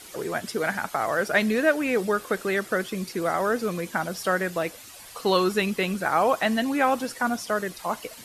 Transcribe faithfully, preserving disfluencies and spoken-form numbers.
we went two and a half hours. I knew that we were quickly approaching two hours when we kind of started like closing things out, and then we all just kind of started talking.